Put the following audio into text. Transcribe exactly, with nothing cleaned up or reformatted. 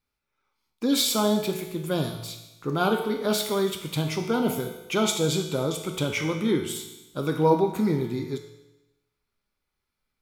This scientific advance dramatically escalates potential benefit just as it does potential abuse, and the global community is